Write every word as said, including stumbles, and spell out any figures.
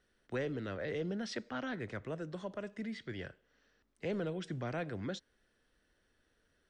που έμενα, ε, έμενα σε παράγκα και απλά δεν το είχα παρατηρήσει, παιδιά. Έμενα εγώ στην παράγκα μου μέσα